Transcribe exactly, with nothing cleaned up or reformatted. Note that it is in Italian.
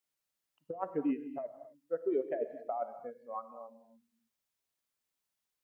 Si può anche dire, per cui ok, ci sta, nel senso hanno